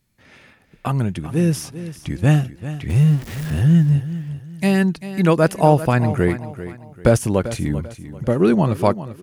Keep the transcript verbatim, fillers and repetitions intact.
I'm going to do this, do that, do that. And, you know, that's all fine and great. Best of luck to you. But I really want to